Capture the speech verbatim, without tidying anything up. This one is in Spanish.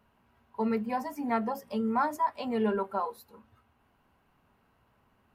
Cometió asesinatos en masa en el Holocausto.